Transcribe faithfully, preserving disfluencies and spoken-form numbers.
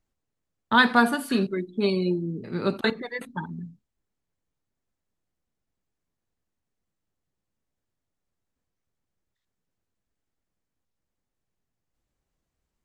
Ai, passa sim, porque eu tô interessada.